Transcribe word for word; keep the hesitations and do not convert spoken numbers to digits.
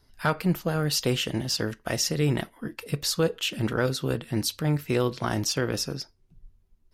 Auchenflower Station is served by City network Ipswich and Rosewood and Springfield line services.